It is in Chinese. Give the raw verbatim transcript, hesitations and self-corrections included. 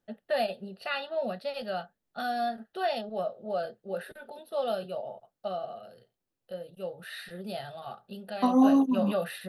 对你乍一问我这个，呃，对我我我是工作了有呃呃有十年了，应该对，有哦，有。